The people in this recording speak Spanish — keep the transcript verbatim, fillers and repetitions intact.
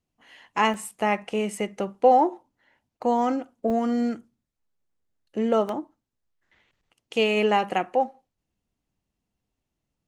Hasta que se topó con un lodo que la atrapó.